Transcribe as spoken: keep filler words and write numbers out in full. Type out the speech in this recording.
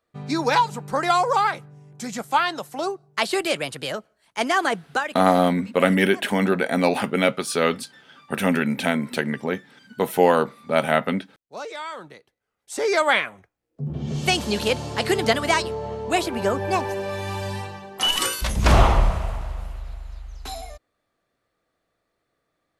You elves were pretty all right. Did you find the flute? I sure did, Rancher Bill. And now my bardic... Um, but I made it two hundred eleven episodes, or two hundred ten, technically, before that happened. Well, you earned it. See you around. Thanks, new kid. I couldn't have done it without you. Where should we go next?